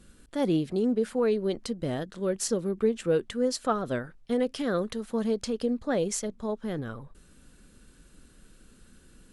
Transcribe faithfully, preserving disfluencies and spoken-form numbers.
That evening, before he went to bed, Lord Silverbridge wrote to his father an account of what had taken place at Polpenno.